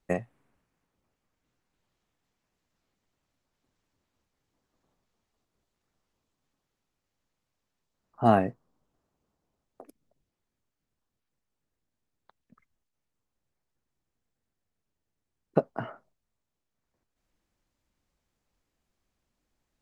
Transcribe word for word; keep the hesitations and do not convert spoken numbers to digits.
ね。はい。た